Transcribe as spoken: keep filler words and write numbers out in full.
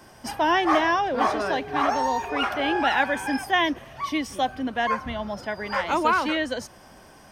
She's fine now. It was just like kind of a little freak thing, but ever since then, she's slept in the bed with me almost every night. Oh, so wow. She is a